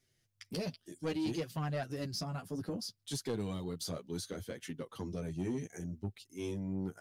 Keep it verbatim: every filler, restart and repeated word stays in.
Yeah. Where do you get find out and sign up for the course? Just go to our website, blue sky factory dot com dot a u, and book in